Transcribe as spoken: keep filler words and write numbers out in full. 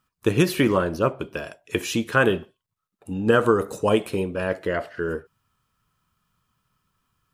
the history lines up with that. If she kind of never quite came back after